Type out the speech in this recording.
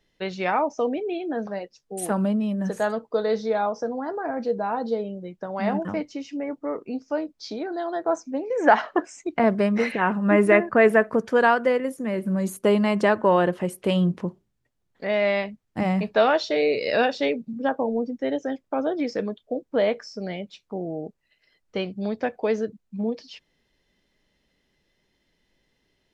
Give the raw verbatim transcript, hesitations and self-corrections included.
colegial são meninas, né? Tipo, São meninas. você tá no colegial, você não é maior de idade ainda. Então é um Não. fetiche meio pro- infantil, né? Um negócio bem bizarro, assim. É bem bizarro, mas é coisa cultural deles mesmo. Isso daí não é de agora, faz tempo. É, É, então eu achei, eu achei o Japão muito interessante por causa disso. É muito complexo, né? Tipo, tem muita coisa muito